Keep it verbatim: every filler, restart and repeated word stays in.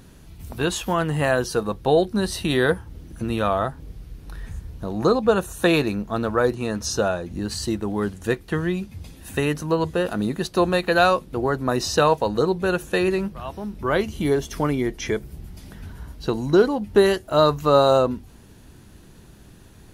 This one has uh, the boldness here in the R, a little bit of fading on the right hand side. You'll see the word victory fades a little bit. I mean, you can still make it out. The word myself, a little bit of fading. Problem right here is twenty year chip. So a little bit of um,